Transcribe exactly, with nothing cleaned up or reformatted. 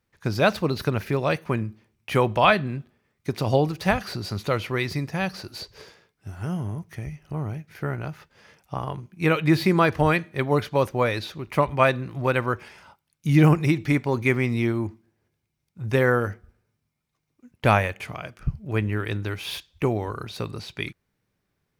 Because that's what it's going to feel like when Joe Biden gets a hold of taxes and starts raising taxes. Oh, okay. All right. Fair enough. Um, you know, do you see my point? It works both ways. With Trump, Biden, whatever. You don't need people giving you their diatribe when you're in their store, so to speak.